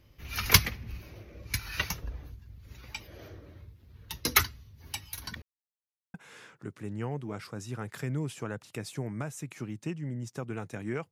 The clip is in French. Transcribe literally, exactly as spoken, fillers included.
Le plaignant doit choisir un créneau sur l'application Ma Sécurité du ministère de l'Intérieur